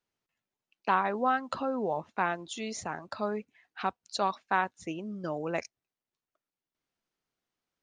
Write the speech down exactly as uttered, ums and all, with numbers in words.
大灣區和泛珠省區合作發展努力